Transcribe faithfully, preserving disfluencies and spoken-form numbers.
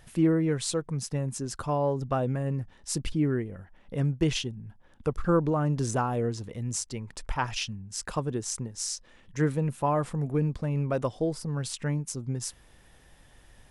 inferior circumstances called by men superior, ambition, the purblind desires of instinct, passions, covetousness, driven far from Gwynplaine by the wholesome restraints of Miss